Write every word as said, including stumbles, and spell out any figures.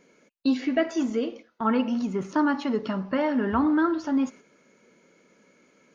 Il fut baptisé en l'église Saint-Matthieu de Quimper le lendemain de sa naissance.